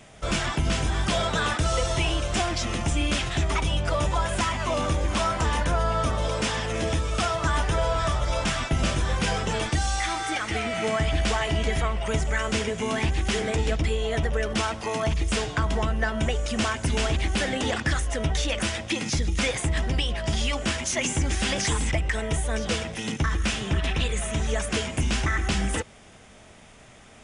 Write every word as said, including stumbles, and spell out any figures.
Chris Brown, baby boy, feeling your pain of the real McCoy. So I wanna make you my toy, feeling your custom kicks. Picture this, me, you, chasing flicks. Drop back on the Sunday V I P, here to see us, they